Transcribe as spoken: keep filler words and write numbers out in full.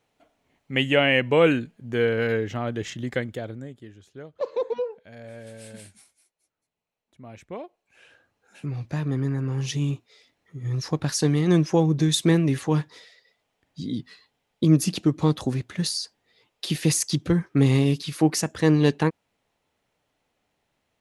Mais il y a un bol de genre de chili con carne qui est juste là. euh... Tu manges pas? Mon père m'amène à manger une fois par semaine, une fois ou deux semaines, des fois. Il, il me dit qu'il peut pas en trouver plus, qu'il fait ce qu'il peut, mais qu'il faut que ça prenne le temps.